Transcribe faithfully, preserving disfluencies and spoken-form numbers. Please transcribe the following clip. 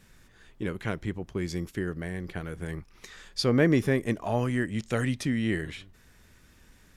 you know, kind of people pleasing, fear of man kind of thing. So it made me think, in all your, you thirty-two years,